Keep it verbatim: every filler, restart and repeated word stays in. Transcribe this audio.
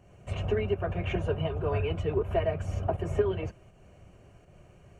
Three different pictures of him going into FedEx facilities.